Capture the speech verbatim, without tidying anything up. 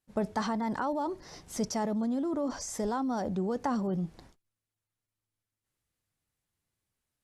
pertahanan awam secara menyeluruh selama dua tahun.